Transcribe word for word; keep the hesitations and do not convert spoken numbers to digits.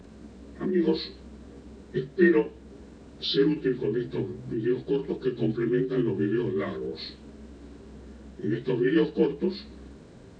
Amigos, espero ser útil con estos vídeos cortos que complementan los vídeos largos. En estos vídeos cortos